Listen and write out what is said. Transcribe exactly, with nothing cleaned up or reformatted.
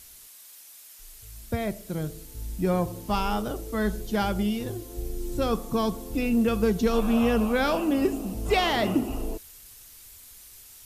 Petrus, your father, first Javier, so-called king of the Jovian realm, is dead.